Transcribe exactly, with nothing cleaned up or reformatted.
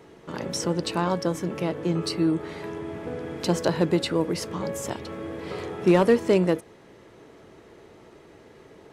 So the child doesn't get into just a habitual response set. The other thing that